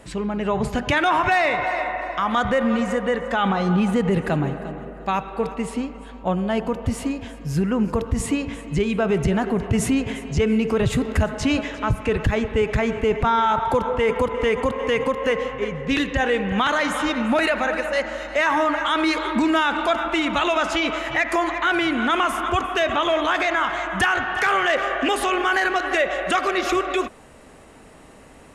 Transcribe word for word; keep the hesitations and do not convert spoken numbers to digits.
মুসলমানের অবস্থা কেন হবে? আমাদের নিজেদের কামাই, নিজেদের কামাই, পাপ করতেছি, অন্যায় করতেছি, জুলুম করতেছি, যেইভাবে জেনা করতেছি, যেমনি করে সুদ খাচ্ছি, আজকের খাইতে খাইতে পাপ করতে করতে করতে করতে এই দিলটারে মারাইছি, মইরা ফার গেছে। এখন আমি গুনাহ করতেই ভালোবাসি, এখন আমি নামাজ পড়তে ভালো লাগে না, যার কারণে মুসলমানের মধ্যে যখনই সূর্য